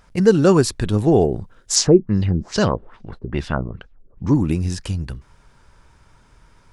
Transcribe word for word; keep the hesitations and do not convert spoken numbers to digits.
In the lowest pit of all, Satan himself was to be found, ruling his kingdom.